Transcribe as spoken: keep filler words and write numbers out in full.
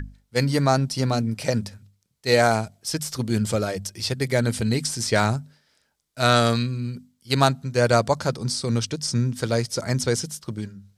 wenn jemand jemanden kennt, der Sitztribünen verleiht, ich hätte gerne für nächstes Jahr ähm, jemanden, der da Bock hat, uns zu unterstützen, vielleicht so ein, zwei Sitztribünen